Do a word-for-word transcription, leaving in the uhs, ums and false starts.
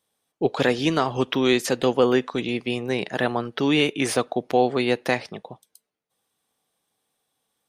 Україна готується до великої війни, ремонтує і закуповує техніку.